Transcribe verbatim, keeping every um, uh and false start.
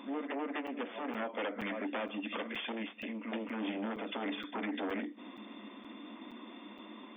L'organizzazione opera con equipaggi di professionisti, inclusi nuotatori soccorritori,